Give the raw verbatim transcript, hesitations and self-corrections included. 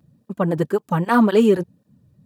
பண்ணதுக்கு பண்ணாமலே இரு.